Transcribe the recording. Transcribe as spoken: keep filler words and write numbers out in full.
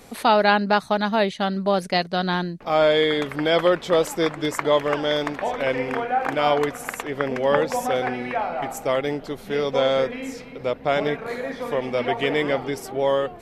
فوراً به خانه هایشان بازگردانند. I've never trusted this government and now it's even worse and it's starting to feel that the panic from the beginning of this war